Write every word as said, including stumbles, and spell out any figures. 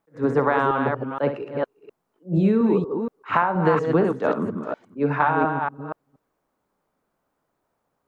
was around, like, you have this wisdom, you have